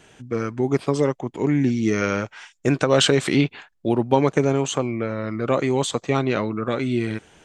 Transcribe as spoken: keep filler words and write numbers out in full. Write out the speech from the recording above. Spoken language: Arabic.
ب- بوجهة نظرك وتقول لي آه، انت بقى شايف ايه، وربما كده نوصل آه، لرأي وسط يعني، او لرأي